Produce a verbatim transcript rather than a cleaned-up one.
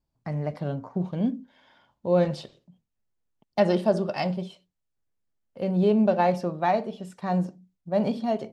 einen leckeren Kuchen. Und also ich versuche eigentlich in jedem Bereich, soweit ich es kann, wenn ich halt